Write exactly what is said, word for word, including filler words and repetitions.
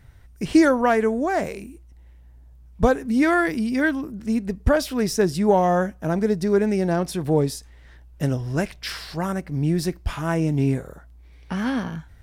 here right away. But you're, you're, the, the press release says you are, and I'm going to do it in the announcer voice, an electronic music pioneer. Ah.